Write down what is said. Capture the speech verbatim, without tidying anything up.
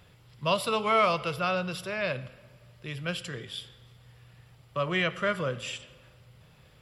Most of the world does not understand these mysteries, but we are privileged